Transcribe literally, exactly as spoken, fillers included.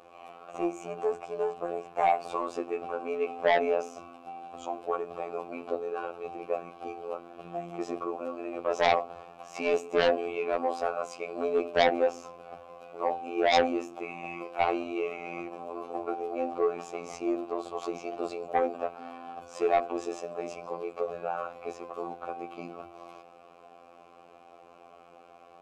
seiscientos kilos por hectárea. Son setenta mil hectáreas. Son cuarenta y dos mil toneladas métricas de quinoa que se produjeron el año pasado. Si este año llegamos a las cien mil hectáreas, ¿no? Y hay, este, hay eh, un rendimiento de seiscientos o seiscientos cincuenta, será pues sesenta y cinco mil toneladas que se produzcan de quinoa.